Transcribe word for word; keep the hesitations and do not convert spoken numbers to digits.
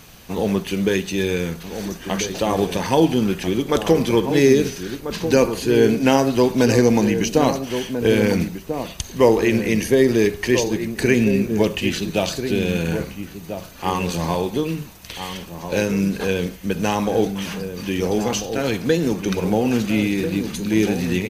Om het een beetje acceptabel te houden natuurlijk. Maar het komt erop neer dat uh, na de dood men helemaal niet bestaat. Uh, wel, in, in vele christelijke kringen wordt die gedachte uh, aangehouden. En uh, met name ook de Jehovah's getuigen. Ik meen ook de Mormonen die, die leren die dingen.